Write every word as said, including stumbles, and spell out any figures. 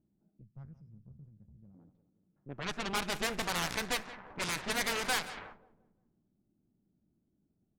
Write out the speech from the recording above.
y pague sus impuestos en Castilla-La Mancha. Me parece lo más decente para la gente que les tiene que votar.